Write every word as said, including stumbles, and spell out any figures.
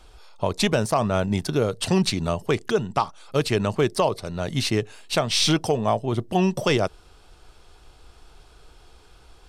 好，基本上呢，你这个冲击呢会更大，而且呢会造成呢一些像失控啊，或者是崩溃啊。